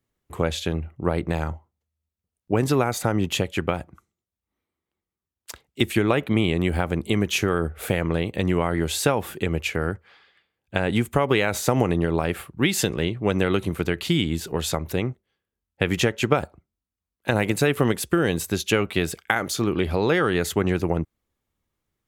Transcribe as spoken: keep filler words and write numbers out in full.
question right now. When's the last time you checked your butt? If you're like me and you have an immature family and you are yourself immature, uh, you've probably asked someone in your life recently when they're looking for their keys or something, have you checked your butt? And I can say from experience, this joke is absolutely hilarious when you're the one